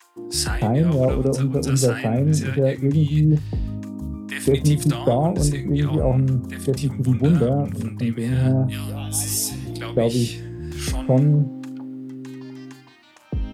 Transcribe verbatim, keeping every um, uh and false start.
Sein, Sein ja, oder, oder unser, unser Sein ist ja irgendwie definitiv da, da und, und irgendwie auch, auch ein definitiv ein Wunder. Wunder. Und von dem her, ja, es ist, glaube ich, schon